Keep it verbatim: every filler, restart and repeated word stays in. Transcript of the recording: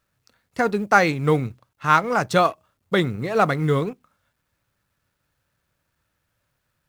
Theo tiếng Tày, nùng, háng là chợ, pỉnh nghĩa là bánh nướng.